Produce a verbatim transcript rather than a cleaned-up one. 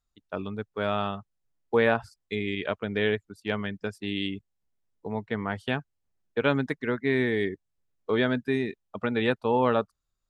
digital donde pueda, puedas eh, aprender exclusivamente así como que magia. Yo realmente creo que obviamente aprendería todo, ¿verdad?